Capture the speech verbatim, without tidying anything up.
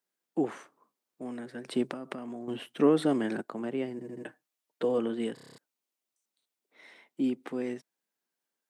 Uf, una salchipapa monstruosa me la comería en todos los días. Y pues